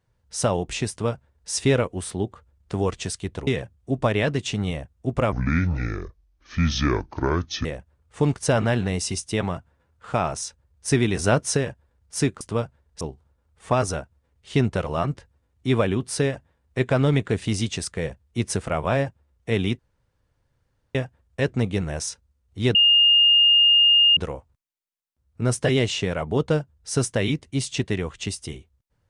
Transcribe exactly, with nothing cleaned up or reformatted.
Сообщество, сфера услуг, творческий труд, упорядочение, управление, физиократия, функциональная система, хаос, цивилизация, циклство, фаза, хинтерланд, эволюция, экономика физическая и цифровая, элит, этногенез, ядро. Настоящая работа состоит из четырех частей.